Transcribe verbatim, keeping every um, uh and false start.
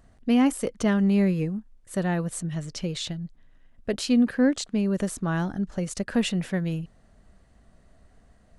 "May I sit down near you?" said I with some hesitation, but she encouraged me with a smile and placed a cushion for me.